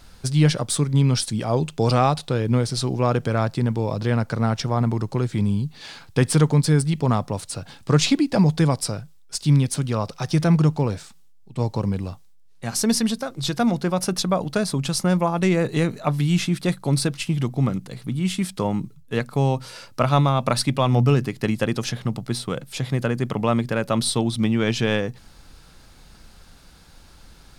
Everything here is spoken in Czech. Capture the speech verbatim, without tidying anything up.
Jezdí až absurdní množství aut, pořád, to je jedno, jestli jsou u vlády Piráti nebo Adriana Krnáčová nebo kdokoliv jiný. Teď se dokonce jezdí po náplavce. Proč chybí ta motivace s tím něco dělat, ať je tam kdokoliv u toho kormidla? Já si myslím, že ta, že ta motivace třeba u té současné vlády je, je a vidíš ji v těch koncepčních dokumentech. Vidíš ji v tom, jako Praha má pražský plán mobility, který tady to všechno popisuje. Všechny tady ty problémy, které tam jsou, zmiňuje, že